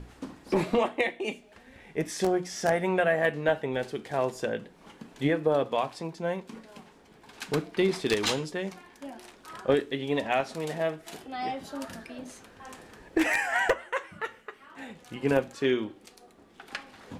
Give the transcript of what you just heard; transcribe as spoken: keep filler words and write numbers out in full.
Why are you? It's so exciting that I had nothing. That's what Cal said. Do you have uh, boxing tonight? No. What day is today? Wednesday? Yeah. Oh, are you gonna ask me to have? Can I have some cookies? You can have two.